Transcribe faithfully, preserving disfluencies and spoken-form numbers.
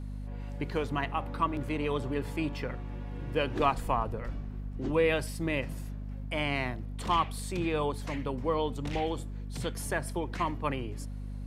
because my upcoming videos will feature The Godfather, Will Smith, and top C E Os from the world's most successful companies.